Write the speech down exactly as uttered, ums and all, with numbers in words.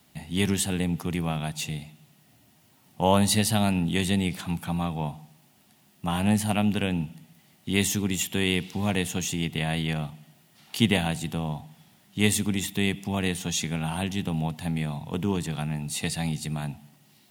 예루살렘 거리와 같이 온 세상은 여전히 캄캄하고 많은 사람들은 예수 그리스도의 부활의 소식에 대하여 기대하지도 예수 그리스도의 부활의 소식을 알지도 못하며 어두워져가는 세상이지만